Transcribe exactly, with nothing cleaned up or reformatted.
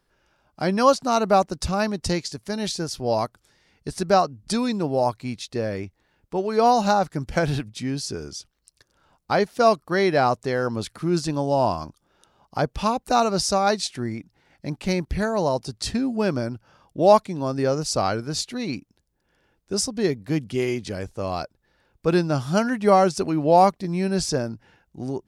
I know it's not about the time it takes to finish this walk. It's about doing the walk each day, but we all have competitive juices. I felt great out there and was cruising along. I popped out of a side street and came parallel to two women walking on the other side of the street. This will be a good gauge, I thought. But in the hundred yards that we walked in unison,